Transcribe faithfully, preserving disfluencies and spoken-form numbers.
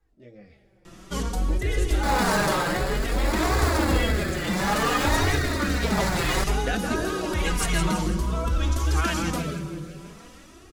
ยังไงThat's it.